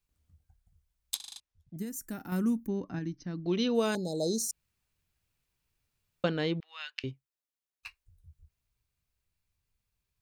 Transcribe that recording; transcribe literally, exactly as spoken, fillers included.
Jessica Alupo alichaguliwa na rais wa naibu wake.